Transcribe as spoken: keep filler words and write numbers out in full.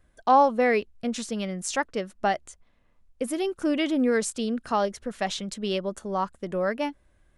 All very interesting and instructive, but is it included in your esteemed colleague's profession to be able to lock the door again?